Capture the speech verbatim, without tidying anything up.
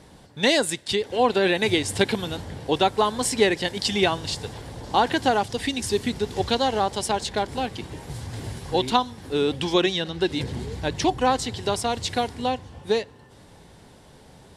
Ne yazık ki orada Renegades takımının odaklanması gereken ikili yanlıştı. Arka tarafta Phoenix ve Piglet o kadar rahat hasar çıkarttılar ki. O tam e, duvarın yanında diyeyim. Yani çok rahat şekilde hasar çıkarttılar ve